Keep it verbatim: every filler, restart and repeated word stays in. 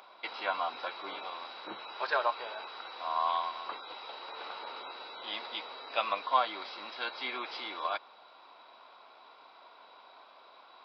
一只嘛唔知几号。我只有落去啊。哦。伊伊敢问看有行车记录器无？